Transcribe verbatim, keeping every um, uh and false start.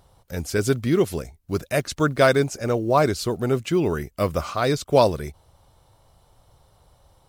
and says it beautifully with expert guidance and a wide assortment of jewelry of the highest quality.